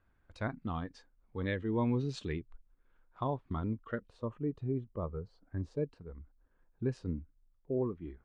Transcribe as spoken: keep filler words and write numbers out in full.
But at night, when everyone was asleep, Halfman crept softly to his brothers and said to them, "Listen, all of you.